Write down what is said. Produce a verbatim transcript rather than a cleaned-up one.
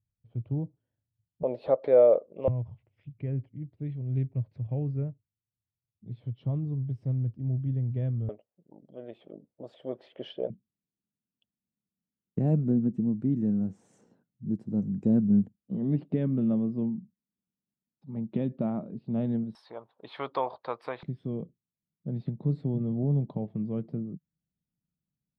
für tue. Und ich habe ja noch viel Geld übrig und lebe noch zu Hause. Ich würde schon so ein bisschen mit Immobilien gamblen. Will ich, muss ich wirklich gestehen. Gamblen mit Immobilien, was willst du dann gamblen? Nicht gamblen, aber so mein Geld da hinein investieren. Ich würde auch tatsächlich so, wenn ich in Kosovo eine Wohnung kaufen sollte,